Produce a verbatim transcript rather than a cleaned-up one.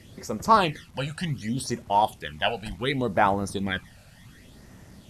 take some time, but you can use it often. That will be way more balanced in my